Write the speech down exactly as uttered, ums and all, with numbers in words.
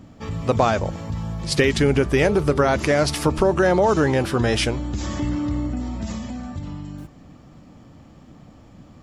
the Bible. Stay tuned at the end of the broadcast for program ordering information.